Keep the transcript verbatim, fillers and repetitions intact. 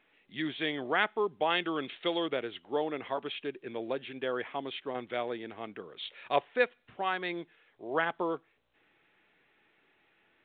using wrapper, binder, and filler that is grown and harvested in the legendary Jamastran Valley in Honduras. A fifth priming wrapper